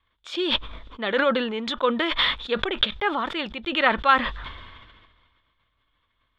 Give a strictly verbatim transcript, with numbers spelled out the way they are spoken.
சீ, நடுரோடில் நின்று கொண்டு எப்படி கெட்ட வார்த்தையில் திட்டுகிறார் பார்.